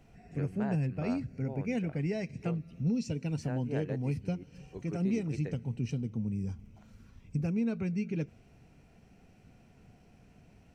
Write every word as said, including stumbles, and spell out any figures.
profundas del país, pero pequeñas localidades que están muy cercanas a Montevideo como esta, que también necesitan construcción de comunidad. Y también aprendí que la